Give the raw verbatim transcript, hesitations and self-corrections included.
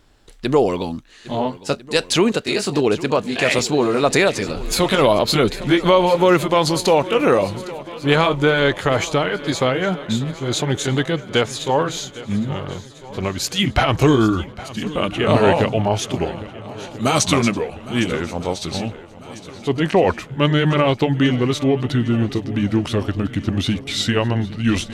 Det är bra årgång. Ja. Så att jag tror inte att det är så dåligt. Det är bara att vi kanske har svårt att relatera till det. Så kan det vara, absolut. Vi, vad, vad var det för band som startade då? Vi hade Crash Diet i Sverige, mm. Sonic Syndicate, Death Stars, mm. uh, sen har vi Steel Panther, Steel Panther i Amerika och Mastodon. Mastodon är bra, det gillar ju fantastiskt. Ja. Så det är klart, men jag menar att de bildades då betyder ju inte att det bidrog särskilt mycket till musikscenen just